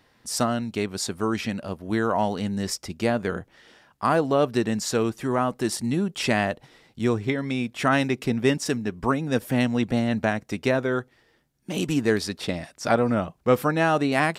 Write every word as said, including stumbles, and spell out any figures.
Son gave us a version of We're All in This Together. I loved it, and so throughout this new chat, you'll hear me trying to convince him to bring the family band back together. Maybe there's a chance. I don't know. But for now, the action